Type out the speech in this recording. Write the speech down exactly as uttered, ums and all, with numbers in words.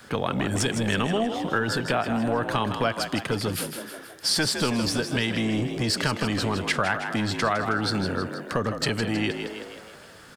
I mean, is it minimal, or has it gotten more complex because of systems that maybe these companies want to track these drivers and their productivity?